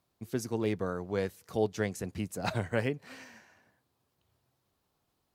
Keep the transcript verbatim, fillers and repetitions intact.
physical labor with cold drinks and pizza, right?